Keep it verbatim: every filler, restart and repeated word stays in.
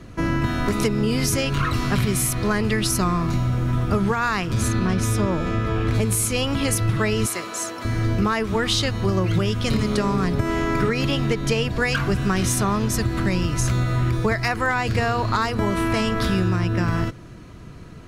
with the music of his splendor song. Arise, my soul, and sing his praises. My worship will awaken the dawn, greeting the daybreak with my songs of praise. Wherever I go, I will thank you, my God.